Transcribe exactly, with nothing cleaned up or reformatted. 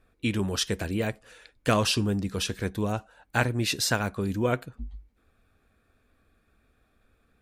Hiru mosketariak, Kaos Sumendiko sekretua, Aramis sagako hiruak...